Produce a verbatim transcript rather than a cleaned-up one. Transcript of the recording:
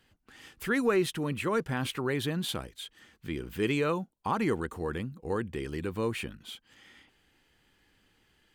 Three ways to enjoy Pastor Ray's insights: via video, audio recording, or daily devotions.